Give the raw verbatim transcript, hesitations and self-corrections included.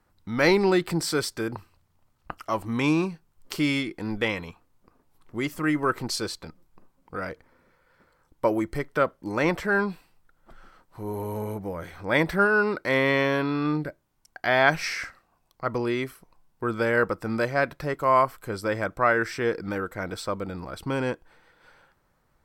mainly consisted of me, Key, and Danny. We three were consistent, right? But we picked up Lantern. Oh, boy. Lantern and Ash, I believe, were there. But then they had to take off because they had prior shit and they were kind of subbing in last minute.